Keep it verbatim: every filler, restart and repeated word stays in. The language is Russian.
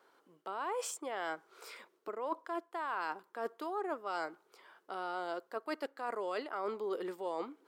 Басня про кота, которого э, какой-то король, а он был львом,